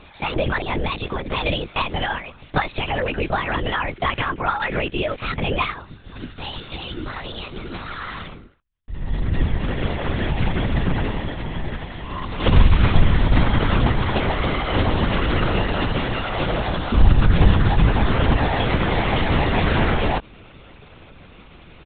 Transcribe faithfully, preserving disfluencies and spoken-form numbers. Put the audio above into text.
Same big money on magic with vanities and Menards. Plus check out our weekly flyer on Menards dot com for all our great deals happening now. Same big money in Menards.